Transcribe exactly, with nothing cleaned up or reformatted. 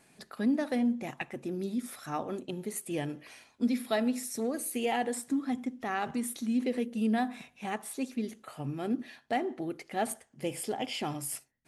Gründerin der Akademie Frauen investieren. Und ich freue mich so sehr, dass du heute da bist, liebe Regina. Herzlich willkommen beim Podcast Wechsel als Chance.